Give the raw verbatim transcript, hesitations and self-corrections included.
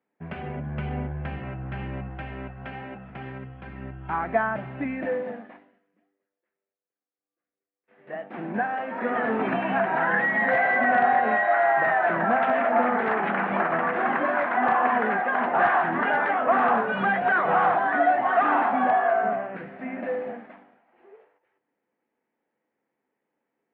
I got a feeling that tonight's gonna be a good night. That tonight's gonna be a good night. That tonight's gonna be a good night.